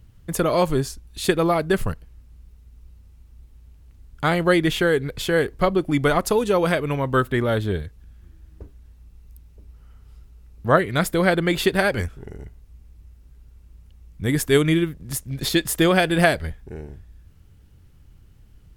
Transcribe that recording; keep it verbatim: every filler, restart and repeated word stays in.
into the office, shit a lot different. I ain't ready to share it, share it publicly, but I told y'all what happened on my birthday last year. Right? And I still had to make shit happen. Yeah. Niggas still needed, shit still had to happen. Yeah.